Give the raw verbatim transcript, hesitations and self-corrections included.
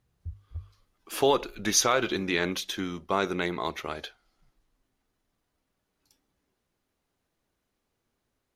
Ford decided in the end to buy the name outright.